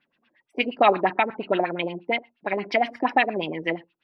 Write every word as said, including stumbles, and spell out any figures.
Si ricorda particolarmente Francesca Farnese.